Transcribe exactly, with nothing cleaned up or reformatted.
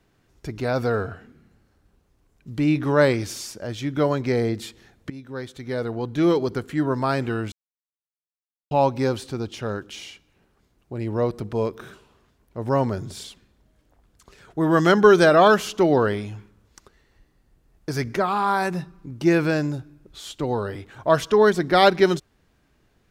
together. Be grace as you go engage. Be grace together. We'll do it with a few reminders Paul gives to the church when he wrote the book of Romans. We remember that our story is a God-given story. Our story is a God-given story.